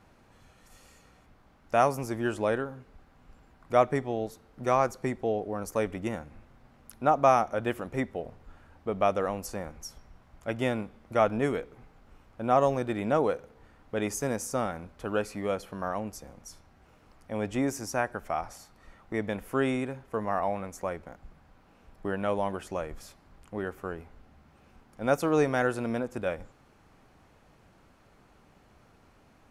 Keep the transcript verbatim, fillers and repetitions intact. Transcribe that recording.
Thousands of years later, God people's, God's people were enslaved again, not by a different people, but by their own sins. Again, God knew it, and not only did He know it, but He sent His Son to rescue us from our own sins. And with Jesus' sacrifice, we have been freed from our own enslavement. We are no longer slaves. We are free. And that's what really matters in a minute today.